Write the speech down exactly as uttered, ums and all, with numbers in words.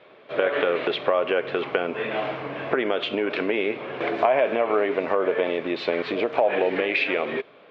aspect of this project has been pretty much new to me. I had never even heard of any of these things. These are called lomatium.